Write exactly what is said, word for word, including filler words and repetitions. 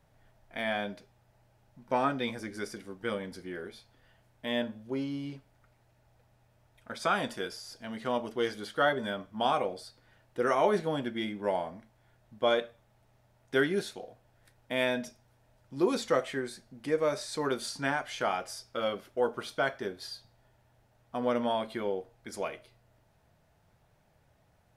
And bonding has existed for billions of years. And we are scientists, and we come up with ways of describing them, models, that are always going to be wrong, but they're useful. And Lewis structures give us sort of snapshots of, or perspectives on what a molecule is like.